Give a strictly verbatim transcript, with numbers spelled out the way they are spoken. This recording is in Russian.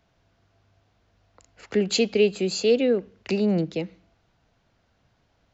включи третью серию клиники